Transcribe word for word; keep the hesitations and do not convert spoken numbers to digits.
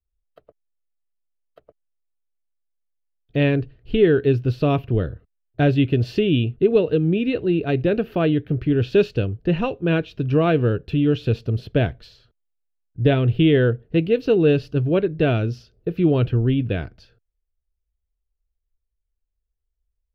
And here is the software. As you can see, it will immediately identify your computer system to help match the driver to your system specs. Down here, it gives a list of what it does if you want to read that.